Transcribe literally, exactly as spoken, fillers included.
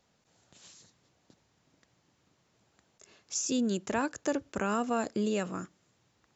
синий трактор право лево